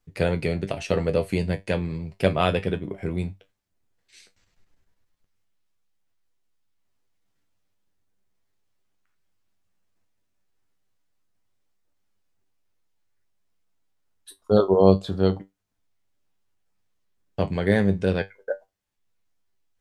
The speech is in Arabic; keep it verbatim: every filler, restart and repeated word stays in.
الكلام الجميل بتاع شرم ده، وفي هناك كام كام قعدة كده بيبقوا حلوين. تريفاجو، اه تريفاجو. طب ما جامد ده ده